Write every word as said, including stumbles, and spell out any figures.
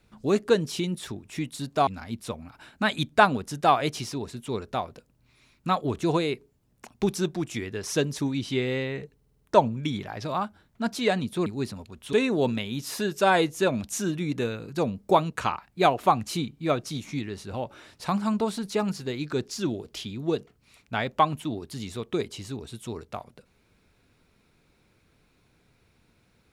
我会更清楚去知道哪一种啦。那一旦我知道，哎，其实我是做得到的，那我就会不知不觉的生出一些动力来说啊，那既然你做，你为什么不做？所以我每一次在这种自律的这种关卡要放弃又要继续的时候，常常都是这样子的一个自我提问，来帮助我自己说，对，其实我是做得到的。